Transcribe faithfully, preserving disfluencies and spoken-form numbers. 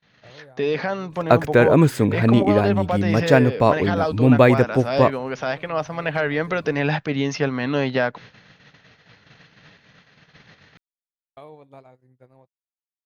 ꯑꯛꯇꯔ ꯑꯃꯁꯨꯡ ꯍꯅꯤ ꯏꯔꯥꯅꯤꯒꯤ ꯃꯆꯥꯅꯨꯄꯥ ꯑꯣꯏꯅ ꯃꯨꯝꯕꯥꯏꯗ ꯄꯣꯛꯄ